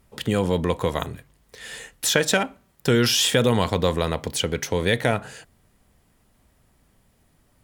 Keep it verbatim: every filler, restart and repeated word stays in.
stopniowo blokowany. Trzecia to już świadoma hodowla na potrzeby człowieka.